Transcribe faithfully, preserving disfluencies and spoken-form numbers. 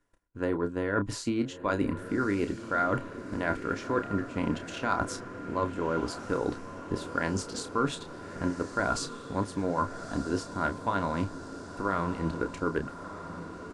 They were there, besieged by the infuriated crowd, and after a short interchange of shots, Lovejoy was killed. His friends dispersed, and the press, once more, and this time finally, thrown into the turbid